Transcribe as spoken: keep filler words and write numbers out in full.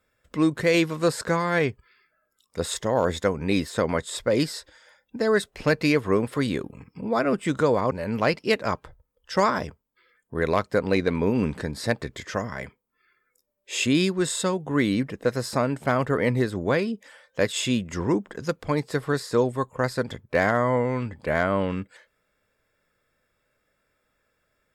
blue cave of the sky. The stars don't need so much space. There is plenty of room for you. Why don't you go out and light it up? Try." Reluctantly, the moon consented to try. She was so grieved that the sun found her in his way that she drooped the points of her silver crescent down, down,